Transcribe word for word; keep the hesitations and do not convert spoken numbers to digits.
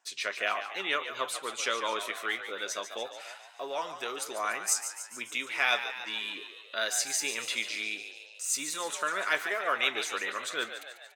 to check out. And, you know, it helps support the show. It always be free, but that is helpful. Along those lines, we do have the uh, C C M T G seasonal tournament. I forgot what our name is for a name. I'm just going to